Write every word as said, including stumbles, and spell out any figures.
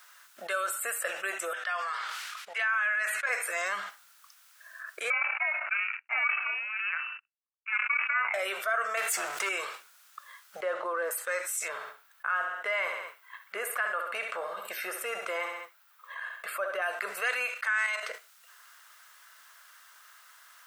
they will still celebrate the other one. They are respecting yeah. environment today. They go respect you. And then this kind of people, if you see them, before they are very kind